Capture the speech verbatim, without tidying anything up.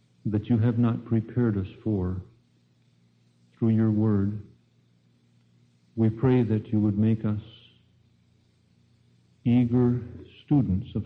that you have not prepared us for through your word. We pray that you would make us eager students of